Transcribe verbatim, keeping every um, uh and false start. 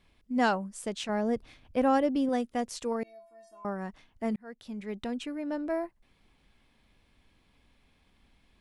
"No," said Charlotte. "It ought to be like that story of Rosaura and her kindred. Don't you remember?"